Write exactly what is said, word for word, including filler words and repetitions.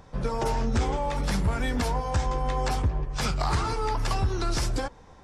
Don't know you anymore. I don't understand.